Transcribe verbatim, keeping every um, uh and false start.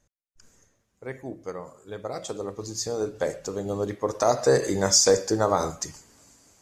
Recupero: le braccia dalla posizione del petto vengono riportate in assetto in avanti.